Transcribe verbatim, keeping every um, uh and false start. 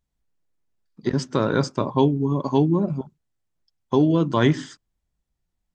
يا اسطى يا اسطى هو هو هو ضعيف.